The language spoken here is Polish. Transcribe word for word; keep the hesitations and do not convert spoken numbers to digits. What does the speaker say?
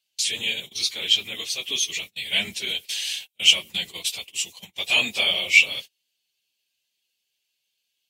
nie uzyskali żadnego statusu, żadnej renty, żadnego statusu kombatanta, że